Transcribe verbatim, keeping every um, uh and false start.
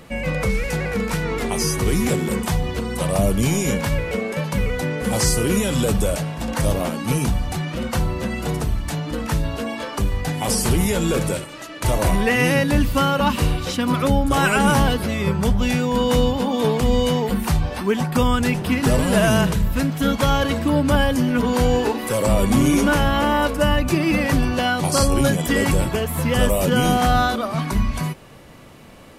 حصريا لدى ترانيم حصريا لدى ترانيم حصريا لدى ترانيم. ليل الفرح شمع ومعازيم وضيوف، والكون كله في انتظارك وملهوف. ترانيم ما باقي الا طلتك بس يا سارة.